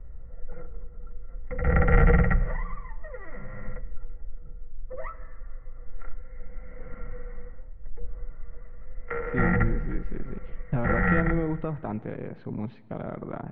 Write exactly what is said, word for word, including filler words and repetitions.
Sí, sí, sí, sí, sí. La verdad que a mí me gusta bastante su música, la verdad.